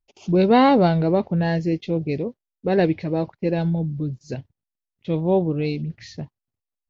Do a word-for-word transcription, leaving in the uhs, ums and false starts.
Bwe baba nga bakunaaza ekyogero balabika baakuteramu bbuzza ky'ova obulwa emikisa.